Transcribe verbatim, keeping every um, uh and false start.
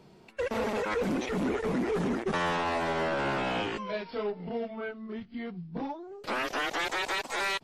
Metal boom and make it boom.